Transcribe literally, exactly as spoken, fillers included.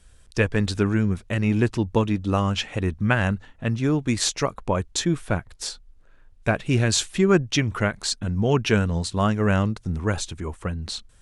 Step into the room of any little-bodied, large-headed man, and you'll be struck by two facts: that he has fewer gimcracks and more journals lying around than the rest of your friends,